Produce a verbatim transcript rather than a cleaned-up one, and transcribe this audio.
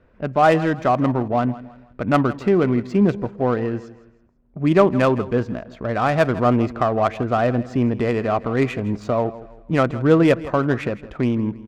advisor, job number one. But number two, and we've seen this before, is we don't know the business, right? I haven't run these car washes. I haven't seen the day-to-day operations. So, you know, it's really a partnership between